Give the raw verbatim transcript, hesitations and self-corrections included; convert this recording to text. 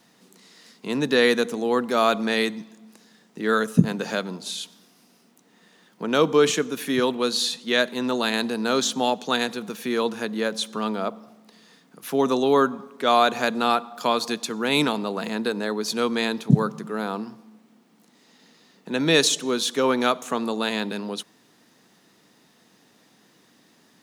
in the day that the Lord God made the earth and the heavens, when no bush of the field was yet in the land, and no small plant of the field had yet sprung up. For the Lord God had not caused it to rain on the land, and there was no man to work the ground. And a mist was going up from the land, and was